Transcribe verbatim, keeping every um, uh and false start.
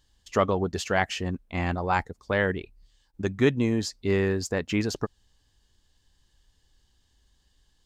struggle with distraction and a lack of clarity. The good news is that Jesus